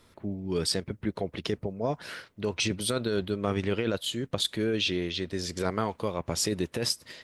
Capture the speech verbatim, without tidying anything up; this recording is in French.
où euh, c'est un peu plus compliqué pour moi. Donc, j'ai besoin de, de m'améliorer là-dessus parce que j'ai, j'ai des examens encore à passer, des tests.